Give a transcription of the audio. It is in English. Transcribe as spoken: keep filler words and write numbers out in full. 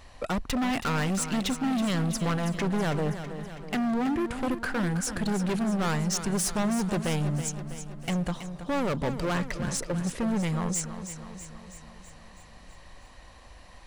up to my eyes each of my hands one after the other, and wondered what occurrence could have given rise to the swelling of the veins and the horrible blackness of the fingernails.